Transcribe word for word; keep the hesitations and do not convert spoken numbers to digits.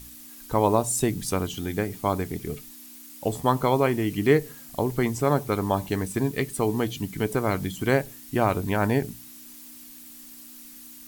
Kavala Segvis aracılığıyla ifade veriyor. Osman Kavala ile ilgili Avrupa İnsan Hakları Mahkemesi'nin ek savunma için hükümete verdiği süre yarın yani